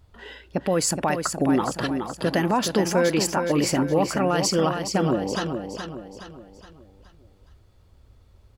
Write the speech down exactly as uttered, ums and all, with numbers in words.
ja poissa ja paikkakunnalta, paikkakunnalta, joten vastuu Ferdistä oli sen vuokralaisilla ja muulla.